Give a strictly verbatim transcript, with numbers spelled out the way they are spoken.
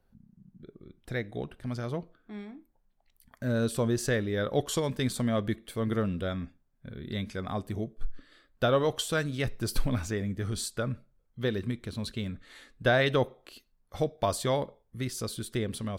trädgård, kan man säga så. Mm. Eh, som vi säljer. Också någonting som jag har byggt från grunden, eh, egentligen alltihop. Där har vi också en jättestor lansering till hösten. Väldigt mycket som ska in. Där är dock, hoppas jag, vissa system som jag